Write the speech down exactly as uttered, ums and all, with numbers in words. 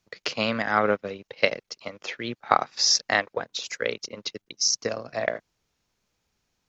came out of a pit in three puffs and went straight into the still air.